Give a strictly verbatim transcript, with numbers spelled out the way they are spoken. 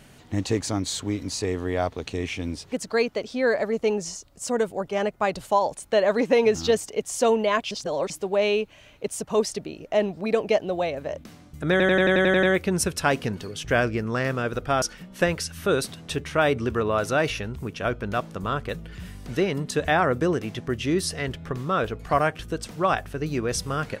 and it takes on sweet and savory applications. It's great that here everything's sort of organic by default, that everything is just, it's so natural, or just the way it's supposed to be, and we don't get in the way of it. Americans have taken to Australian lamb over the past, thanks first to trade liberalisation, which opened up the market, then to our ability to produce and promote a product that's right for the U S market.